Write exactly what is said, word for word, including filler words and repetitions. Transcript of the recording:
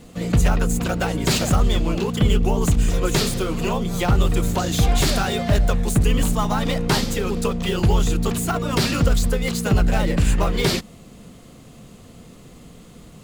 Тягот страданий, сказал мне мой внутренний голос, но чувствую в нем я ноты фальшь. Считаю это пустыми словами, антиутопии ложи. Тот самый ублюдок, что вечно на драле во мне не